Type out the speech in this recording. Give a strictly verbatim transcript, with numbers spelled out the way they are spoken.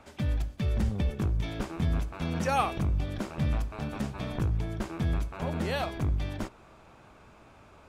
Good job. Oh, yeah.